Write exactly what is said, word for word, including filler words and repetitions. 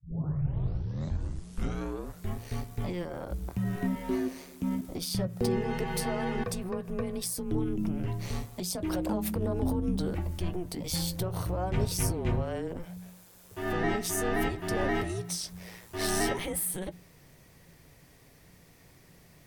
Ja. Ich hab Dinge getan und die wollten mir nicht so munden. Ich hab grad aufgenommen Runde gegen dich, doch war nicht so, weil war nicht so wie der Beat. Scheiße.